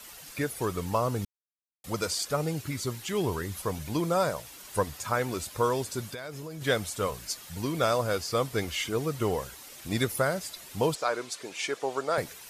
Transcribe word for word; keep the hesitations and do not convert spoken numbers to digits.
Gift for the mom and with a stunning piece of jewelry from Blue Nile. From timeless pearls to dazzling gemstones, Blue Nile has something she'll adore. Need it fast? Most items can ship overnight.